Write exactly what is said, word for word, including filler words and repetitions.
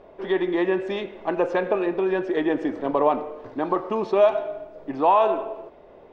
Investigating agency and the central intelligence agencies, number one. Number two, sir, it's all